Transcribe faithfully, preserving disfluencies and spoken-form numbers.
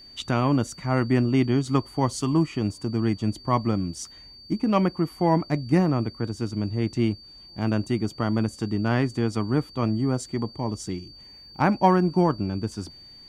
Town as Caribbean leaders look for solutions to the region's problems. Economic reform again under criticism in Haiti, and Antigua's Prime Minister denies there's a rift on U S Cuba policy. I'm Oren Gordon, and this is